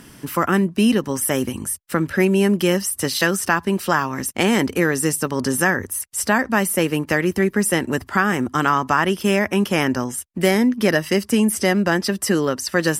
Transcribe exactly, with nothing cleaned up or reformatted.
For unbeatable savings, from premium gifts to show-stopping flowers and irresistible desserts, start by saving thirty-three percent with Prime on all body care and candles. Then get a fifteen-stem bunch of tulips for just